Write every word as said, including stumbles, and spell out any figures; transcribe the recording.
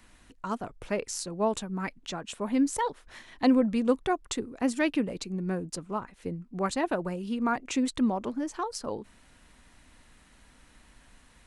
other place Sir Walter might judge for himself, and would be looked up to as regulating the modes of life in whatever way he might choose to model his household.